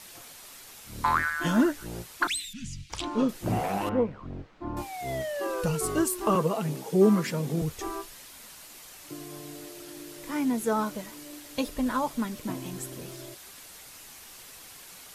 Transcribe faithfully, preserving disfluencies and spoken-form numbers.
Hä? Das ist aber ein komischer Hut. Keine Sorge, ich bin auch manchmal ängstlich.